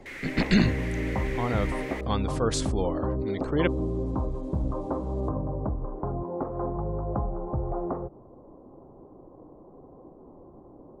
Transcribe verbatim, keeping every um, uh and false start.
on a on the first floor. I'm going to create a